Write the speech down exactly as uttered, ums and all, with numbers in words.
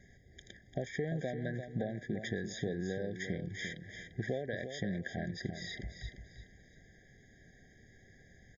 Australian government bond futures will little change with all the action in currencies.